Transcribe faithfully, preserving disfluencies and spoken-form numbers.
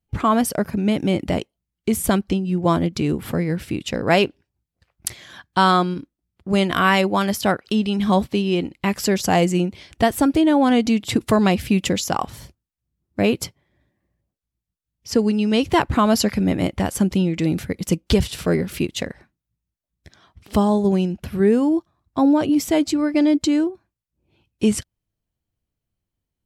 promise or commitment that is something you want to do for your future, right? Um, when I want to start eating healthy and exercising, that's something I want to do to, for my future self, right? So when you make that promise or commitment, that's something you're doing for, it's a gift for your future. Following through on what you said you were going to do is